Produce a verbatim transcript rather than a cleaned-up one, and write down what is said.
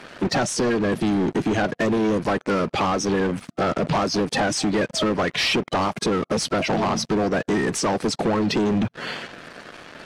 tested, and if you if you have any of like the positive uh, a positive test, you get sort of like shipped off to a special hospital that itself is quarantined.